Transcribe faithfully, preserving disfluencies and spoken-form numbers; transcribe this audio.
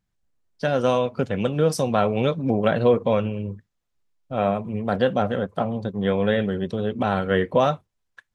Chắc là do cơ thể mất nước xong bà uống nước bù lại thôi, còn ờ, bản chất bà sẽ phải tăng thật nhiều lên bởi vì tôi thấy bà gầy quá.